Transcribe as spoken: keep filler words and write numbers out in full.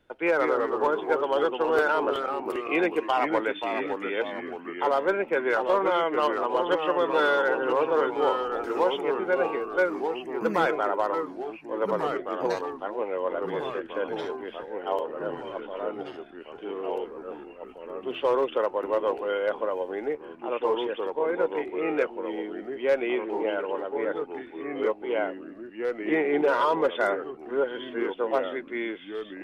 Τι έραμε, εγώ έτσι και το μαζέψουμε άμεσα. Είναι και πάρα πολλές ηλικίες, αλλά δεν είναι και δυνατόν να, να, να μαζέψουμε με λιγότερο ρυθμό. Ακριβώς γιατί δεν, έχει, δεν, δεν πάει παραπάνω. Δεν πάει παραπάνω. Υπάρχουν εγώ λαβίες και εξέλιξεις οι οποίες αφορούν τους ορούς των απορριμμάτων που έχουν απομείνει, αλλά το ουσιαστικό είναι ότι είναι, βγαίνει ήδη μια εργολαβία η οποία είναι άμεσα στο βάση της